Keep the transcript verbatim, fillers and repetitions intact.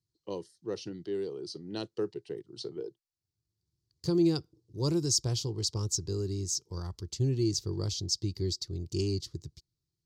of Russian imperialism, not perpetrators of it. Coming up, what are the special responsibilities or opportunities for Russian speakers to engage with the